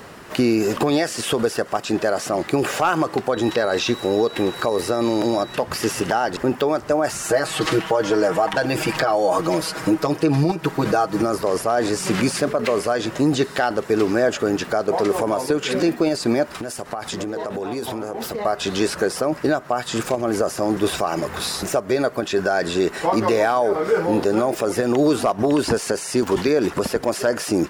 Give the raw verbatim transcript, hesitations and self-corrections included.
que conhece sobre essa parte de interação, que um fármaco pode interagir com o outro, causando uma toxicidade, então até um excesso que pode levar a danificar órgãos. Então tem muito cuidado nas dosagens, seguir sempre a dosagem indicada pelo médico, indicada pelo farmacêutico, que tem conhecimento nessa parte de metabolismo, nessa parte de excreção e na parte de formalização dos fármacos. Sabendo a quantidade ideal, não fazendo uso, abuso excessivo dele, você consegue sim